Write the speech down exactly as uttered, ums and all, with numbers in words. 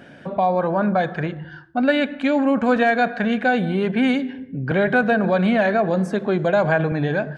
power one by three, मतलब ये cube root हो जाएगा थ्री का, ये भी ग्रेटर देन वन ही आएगा, वन से कोई बड़ा वैल्यू मिलेगा